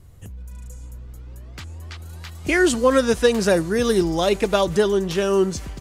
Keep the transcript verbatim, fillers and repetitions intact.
Here's one of the things I really like about Dylan Jones.